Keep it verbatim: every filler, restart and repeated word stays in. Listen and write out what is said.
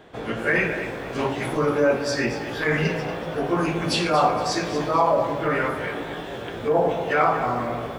de fait. Donc il faut le réaliser très vite pour qu'on écoute là, c'est trop tard, on ne peut plus rien faire. Donc il y a un